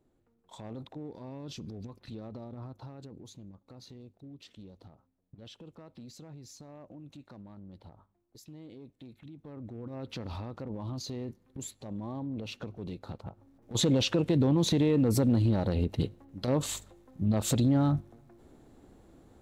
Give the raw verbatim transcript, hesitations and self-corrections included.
खालिद को आज वो वक्त याद आ रहा था जब उसने मक्का से कूच किया था। लश्कर का तीसरा हिस्सा उनकी कमान में था। इसने एक टेकड़ी पर घोड़ा चढ़ाकर वहां से उस तमाम लश्कर को देखा था। उसे लश्कर के दोनों सिरे नज़र नहीं आ रहे थे। दफ, नफरियाँ